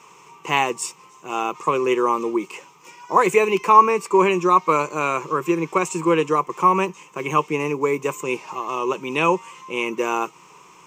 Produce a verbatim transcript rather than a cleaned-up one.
pads uh, probably later on in the week. All right, if you have any comments, go ahead and drop a, uh, or if you have any questions, go ahead and drop a comment. If I can help you in any way, definitely uh, let me know. And uh,